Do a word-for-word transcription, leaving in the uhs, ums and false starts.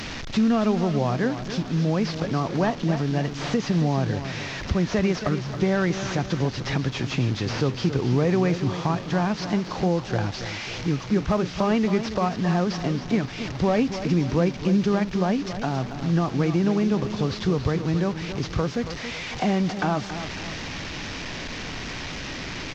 Do not overwater. Keep moist but not wet. Never let it sit in water. Poinsettias are very susceptible to temperature changes, so keep it right away from hot drafts and cold drafts. You'll, you'll probably find a good spot in the house, and you know, bright, it can be bright indirect light, uh, not right in a window, but close to a bright window is perfect. And uh,